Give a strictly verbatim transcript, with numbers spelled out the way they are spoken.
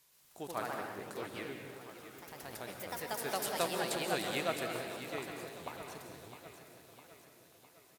고 다니는데 그걸 이해를 듣다 보면 좀 더 이해가 되는 이게 많거든요.